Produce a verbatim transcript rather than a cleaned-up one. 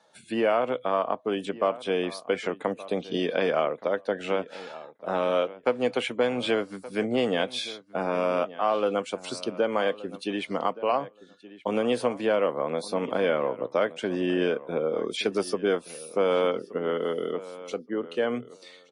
w V R, a Apple idzie bardziej w spatial computing i A R, tak? Także e, pewnie to się będzie wymieniać, e, ale na przykład wszystkie dema, jakie widzieliśmy Apple'a, one nie są V R-owe, one są A R-owe, tak? Czyli e, siedzę sobie w, e, w przed biurkiem,